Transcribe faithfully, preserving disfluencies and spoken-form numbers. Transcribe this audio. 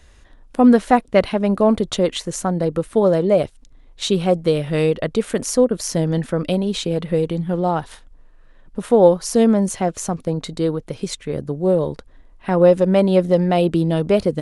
From the fact that, having gone to church the Sunday before they left, she had there heard a different sort of sermon from any she had heard in her life. Before, sermons have something to do with the history of the world. However, many of them may be no better than